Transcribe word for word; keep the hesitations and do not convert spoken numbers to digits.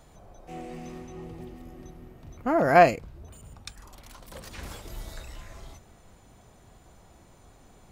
Alright.